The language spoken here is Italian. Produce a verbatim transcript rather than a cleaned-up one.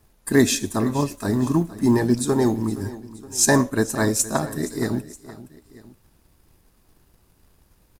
Cresce talvolta in gruppi nelle zone umide, sempre tra estate e autunno.